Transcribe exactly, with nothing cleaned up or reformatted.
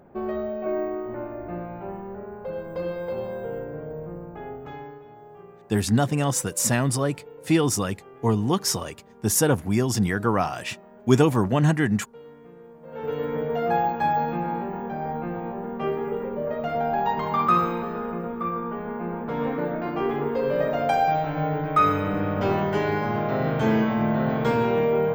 There's nothing else that sounds like, feels like, or looks like the set of wheels in your garage. With over one hundred twenty